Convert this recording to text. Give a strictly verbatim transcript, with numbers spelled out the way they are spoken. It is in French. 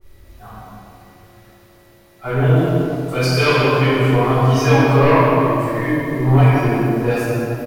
Allons, pasteur, reprit le forain, disez encore, et plus loin que vous ne direz assez.